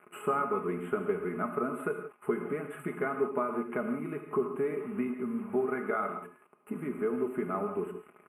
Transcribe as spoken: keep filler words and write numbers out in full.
Sábado, em Chambéry, na França, foi beatificado o padre Camille Côté de Beauregard, que viveu no final do